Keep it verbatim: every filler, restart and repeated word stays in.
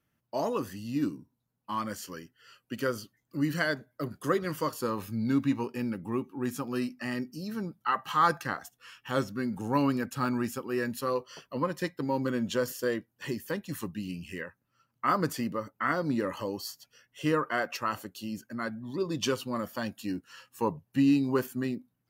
all of you, honestly, because we've had a great influx of new people in the group recently, and even our podcast has been growing a ton recently. And so I want to take the moment and just say, hey, thank you for being here. I'm Atiba. I'm your host here at Traffic Keys, and I really just want to thank you for being with me